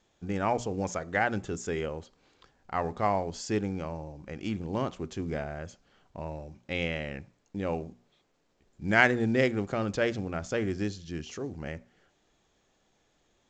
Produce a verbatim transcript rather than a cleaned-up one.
Then also, once I got into sales, I recall sitting um, and eating lunch with two guys. Um, and, you know, not in a negative connotation when I say this, this is just true, man.